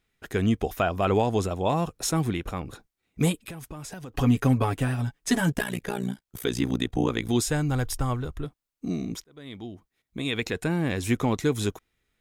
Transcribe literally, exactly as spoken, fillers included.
reconnu pour faire valoir vos avoirs sans vous les prendre. Mais quand vous pensez à votre premier compte bancaire, tu sais, dans le temps à l'école, là, vous faisiez vos dépôts avec vos scènes dans la petite enveloppe. Là. Hum, c'était bien beau. Mais avec le temps, ce vieux compte-là vous a coûté